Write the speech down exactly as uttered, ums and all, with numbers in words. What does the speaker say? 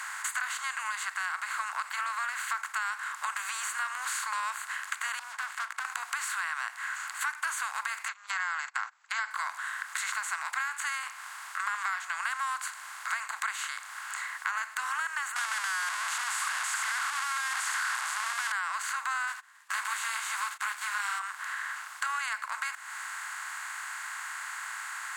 Strašně důležité, abychom oddělovali fakta od významu slov, kterým ta fakta popisujeme. Fakta jsou objektivní realita. Jako přišla jsem o práci, mám vážnou nemoc, venku prší. Ale tohle neznamená, že jste zkrachovec, zlomená osoba, nebo že je život proti vám. To, jak objektivní